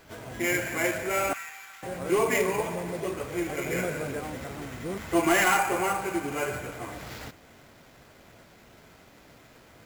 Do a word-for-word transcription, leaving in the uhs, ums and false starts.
कि फैसला जो भी हो तो तस्लीम कर लिया। तो मैं आप तमाम से भी गुजारिश करता हूँ